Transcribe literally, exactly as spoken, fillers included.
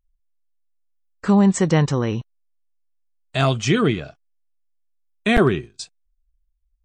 Coincidentally. Algeria. Aries.